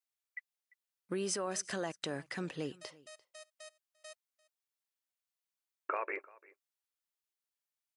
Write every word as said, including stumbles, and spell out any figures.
Resource collector complete. Copy.